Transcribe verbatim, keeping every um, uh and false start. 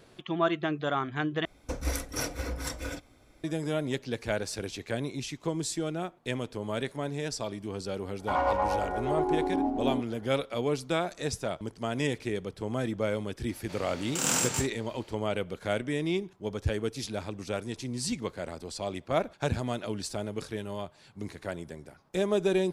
تۆماری دەنگدەران هەندێک دەنگدەران یەک لە کارە سەرچەکانی ئیشی کۆمیسیۆنە ئێمە تۆمارێکمان هەیە ساڵی دوو هەزار و هەژدە هەڵبژاردنمان پێکرد بەڵام لەگەڵ ئەوەشدا ئێستا متمانەیەک هەیە بە تۆماری بایۆمەتری فیدرالی دەکرێت ئێمە ئەو تۆمارە بەکاربێنین و بە تایبەتیش لە هەڵبژاردنێکی نزیک بەکارهاتەوە ساڵی پار هەر هەمان ئەو لیستانە بخرێنەوە بنکەکانی دەنگدان ئێمە دەرێن